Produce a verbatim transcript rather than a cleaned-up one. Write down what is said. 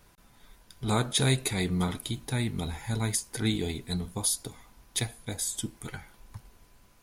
Larĝaj kaj markitaj malhelaj strioj en vosto, ĉefe supre.